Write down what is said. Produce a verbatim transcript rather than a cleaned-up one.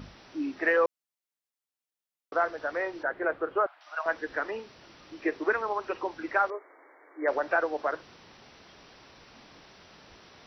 y creo darme tamén daquelas persoas que estuveron antes que a min e que estuveron en momentos complicados e aguantaron o partido.